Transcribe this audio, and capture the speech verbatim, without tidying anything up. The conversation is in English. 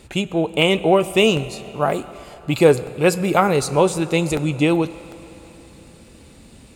people and or things, right? Because let's be honest, most of the things that we deal with